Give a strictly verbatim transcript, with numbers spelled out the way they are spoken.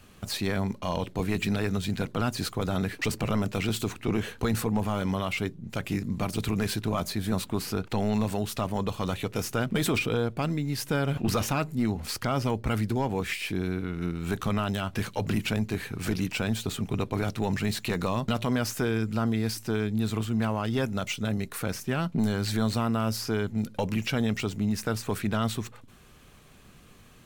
o odpowiedzi na jedną z interpelacji składanych przez parlamentarzystów, których poinformowałem o naszej takiej bardzo trudnej sytuacji w związku z tą nową ustawą o dochodach J S T. No i cóż, pan minister uzasadnił, wskazał prawidłowość wykonania tych obliczeń, tych wyliczeń w stosunku do powiatu łomżyńskiego. Natomiast dla mnie jest niezrozumiała jedna przynajmniej kwestia związana z obliczeniem przez Ministerstwo Finansów